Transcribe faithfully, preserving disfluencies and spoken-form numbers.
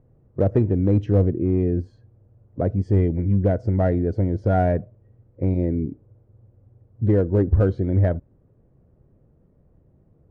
But I think the nature of it is, like you said, when you got somebody that's on your side and they're a great person and have